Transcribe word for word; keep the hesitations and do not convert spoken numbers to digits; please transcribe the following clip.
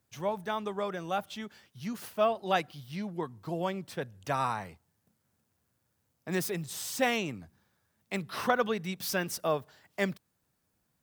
drove down the road and left you, you felt like you were going to die. And this insane, incredibly deep sense of emptiness.